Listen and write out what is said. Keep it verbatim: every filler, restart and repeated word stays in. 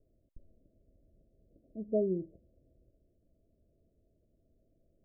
сдаюсь